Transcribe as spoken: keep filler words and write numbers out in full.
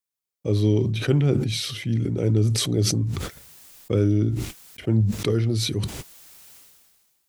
Also die können halt nicht so viel in einer Sitzung essen, weil ich meine, Deutschland ist sich auch